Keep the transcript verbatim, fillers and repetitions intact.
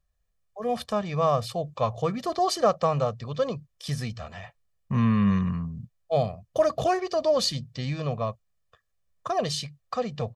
このふたりは、そっか、恋人同士だったんだってことに気づいたね。うーん。うん。これ恋人同士っていうのが、かなりしっかりと